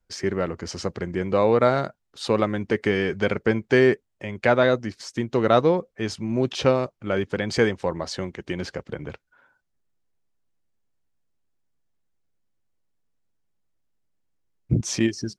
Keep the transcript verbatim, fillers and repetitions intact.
sirve a lo que estás aprendiendo ahora, solamente que de repente en cada distinto grado es mucha la diferencia de información que tienes que aprender. Sí, sí,